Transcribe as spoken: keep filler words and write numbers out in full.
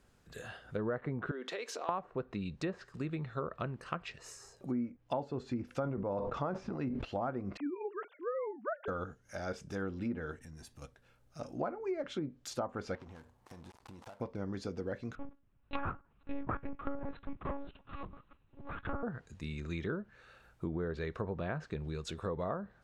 The wrecking crew takes off with the disc leaving her unconscious. We also see Thunderball constantly plotting to overthrow her as their leader in this book. Uh, why don't we actually stop for a second here and just can you talk about the memories of the wrecking crew? Yeah, the wrecking crew is composed of Wrecker, the leader, who wears a purple mask and wields a crowbar.